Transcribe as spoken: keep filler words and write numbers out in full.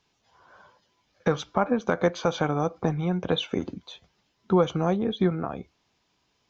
Els pares d'aquest sacerdot tenien tres fills: dues noies i un noi.